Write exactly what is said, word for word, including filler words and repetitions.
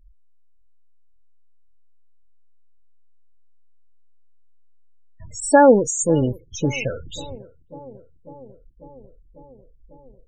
Sew sleeve t-shirt.